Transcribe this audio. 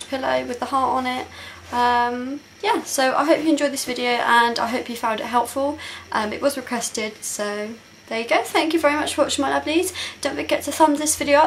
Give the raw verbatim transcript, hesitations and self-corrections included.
pillow with the heart on it. Um, yeah, so I hope you enjoyed this video and I hope you found it helpful. Um, it was requested, so there you go. Thank you very much for watching, my lovelies. Don't forget to thumbs this video up.